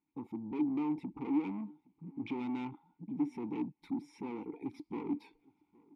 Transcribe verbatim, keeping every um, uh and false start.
of a bug bounty program, Joanna decided to sell her exploit.